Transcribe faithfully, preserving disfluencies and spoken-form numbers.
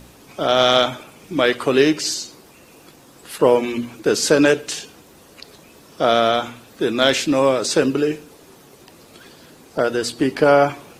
uh, my colleagues from the Senate, uh, the National Assembly, uh, the Speaker,